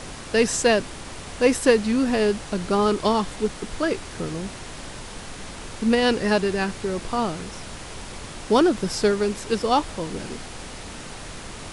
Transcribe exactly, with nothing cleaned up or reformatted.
They said, they said you had uh, gone off with the plate, Colonel. The man added after a pause, one of the servants is off already.